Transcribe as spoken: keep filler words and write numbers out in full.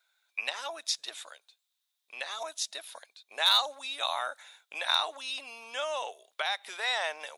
Now it's different. Now it's different. Now we are, now we know. Back then,